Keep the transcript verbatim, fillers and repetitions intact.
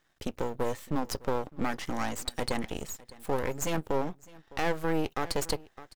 people with multiple marginalized identities. For example, every autistic